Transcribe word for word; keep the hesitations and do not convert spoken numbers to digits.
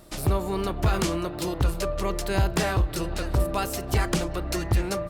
Знову напевно наплутав, де проти, а де отрута. Ковбасить як на батуті, на